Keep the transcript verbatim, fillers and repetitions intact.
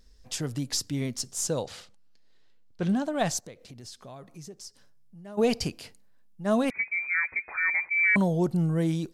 nature of the experience itself. But another aspect he described is it's noetic. Noetic, ordinary